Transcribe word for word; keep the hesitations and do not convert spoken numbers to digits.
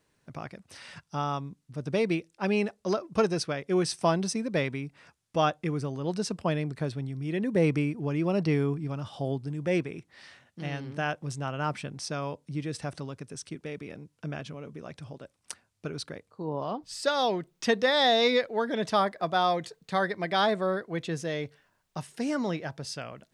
my pocket. Um, but the baby, I mean, put it this way. It was fun to see the baby, but it was a little disappointing because when you meet a new baby, what do you want to do? You want to hold the new baby. Mm. And that was not an option. So you just have to look at this cute baby and imagine what it would be like to hold it. But it was great. Cool. So today we're going to talk about Target MacGyver, which is a, a family episode.